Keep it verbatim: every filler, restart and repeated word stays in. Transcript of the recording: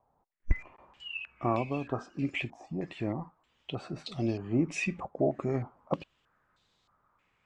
Aber das impliziert ja, dass es eine reziproke Abhängigkeit